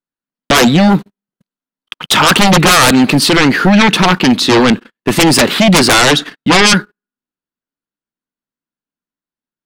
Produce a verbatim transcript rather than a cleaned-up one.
by you talking to God and considering who you're talking to and the things that He desires, you're